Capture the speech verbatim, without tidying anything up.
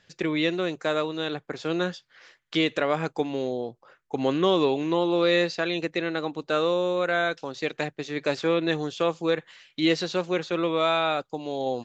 distribuyendo en cada una de las personas que trabaja como, como nodo. Un nodo es alguien que tiene una computadora con ciertas especificaciones, un software, y ese software solo va como